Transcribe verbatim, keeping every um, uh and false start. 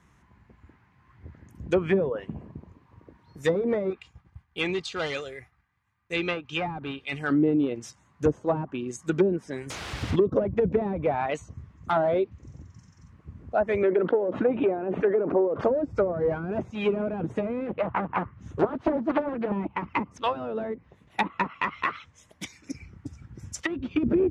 the villain. They make, in the trailer, they make Gabby and her minions, the Slappies, the Bensons, look like the bad guys, alright? I think they're going to pull a sneaky on us. They're going to pull a Toy Story on us. You know what I'm saying? Watch out for the bad guy. Spoiler alert. Stinky Pete.